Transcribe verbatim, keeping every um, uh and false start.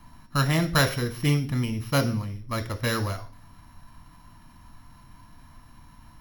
Her hand pressure seemed to me suddenly like a farewell.